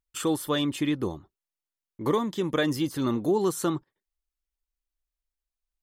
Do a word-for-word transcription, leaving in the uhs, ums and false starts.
шел своим чередом. Громким пронзительным голосом